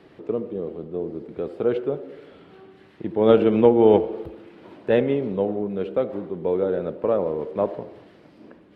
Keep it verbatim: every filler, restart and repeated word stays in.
Тръмп имахме дълга така среща и понеже много теми, много неща, които България е направила в НАТО,